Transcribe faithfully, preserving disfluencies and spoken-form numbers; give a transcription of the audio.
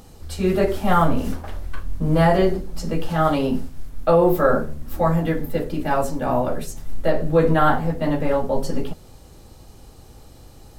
to the county, netted to the county over four hundred fifty thousand dollars that would not have been available to the county.